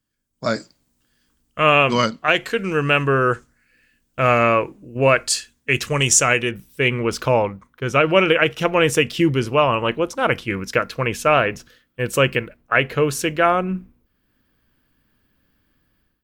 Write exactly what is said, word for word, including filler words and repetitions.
Like, um, go ahead. I couldn't remember uh, what a twenty-sided thing was called because I wanted to, I kept wanting to say cube as well. And I'm like, well, it's not a cube. It's got twenty sides. And it's like an icosagon.